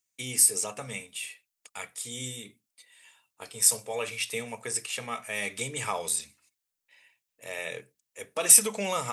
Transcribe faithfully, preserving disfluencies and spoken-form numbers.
Isso, exatamente. Aqui aqui em São Paulo a gente tem uma coisa que chama, eh, game house. É é parecido com lan